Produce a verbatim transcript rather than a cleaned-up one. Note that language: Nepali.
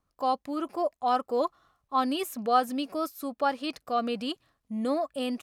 कपुरको अर्को Anis बज्मीको superhit comedy no entry